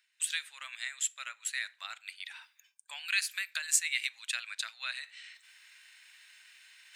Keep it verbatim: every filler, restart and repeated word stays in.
दूसरे फोरम हैं उस पर अब उसे एतबार नहीं रहा। कांग्रेस में कल से यही भूचाल मचा हुआ है।